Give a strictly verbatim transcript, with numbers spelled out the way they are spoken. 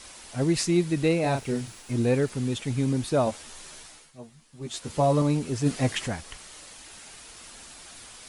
I received the day after a letter from Mister Hume himself, of which the following is an extract.